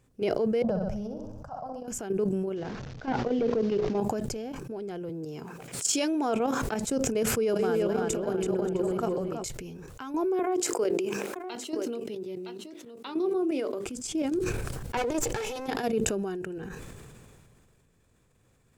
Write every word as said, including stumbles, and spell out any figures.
Ne obedo piny ka ong'iyo sandug mula ka oleko gik moko te monyalo nyiewo. Chieng' moro Achuth ne fuyo malo to oneno ka obet piny. Ang'o marach kodi? Achuth nopenje ni. Ang'o momiyo ok ichiem? Adich ahinya arito mwanduna.